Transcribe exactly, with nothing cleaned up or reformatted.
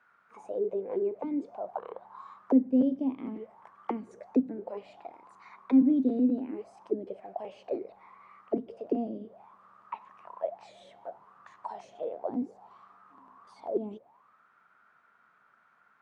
the same thing on your friend's profile. But they get asked, asked different questions. Every day they ask you a different question. Like today, I forget which, which question it was. So yeah.